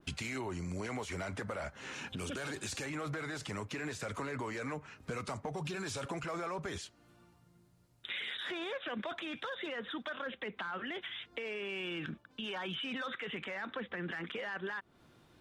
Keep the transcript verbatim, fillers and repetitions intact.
positivo y muy emocionante para los verdes. Es que hay unos verdes que no quieren estar con el gobierno, pero tampoco quieren estar con Claudia López. Sí, son poquitos y es súper respetable, eh, y ahí sí los que se quedan pues tendrán que dar la